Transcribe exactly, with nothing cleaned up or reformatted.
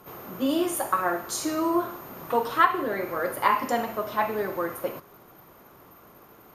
These are two vocabulary words, academic vocabulary words that